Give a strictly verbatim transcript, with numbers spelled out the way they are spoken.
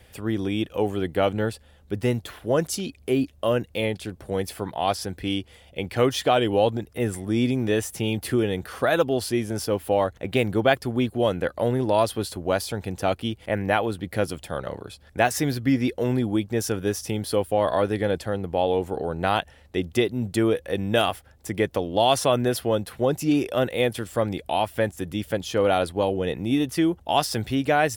three lead over the Governors, but then twenty-eight unanswered points from Austin Peay. And Coach Scotty Walden is leading this team to an incredible season so far. Again, go back to week one. Their only loss was to Western Kentucky, and that was because of turnovers. That seems to be the only weakness of this team so far. Are they going to turn the ball over or not? They didn't do it enough to get the loss on this one. twenty-eight unanswered from the offense. The defense showed out as well when it needed to. Austin Peay, guys,